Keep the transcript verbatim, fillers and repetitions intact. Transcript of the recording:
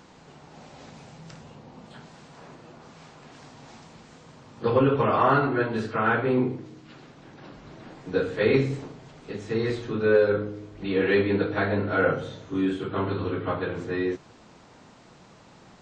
The Holy Quran, when describing the faith, it says to the, the Arabian, the pagan Arabs, who used to come to the Holy Prophet and say,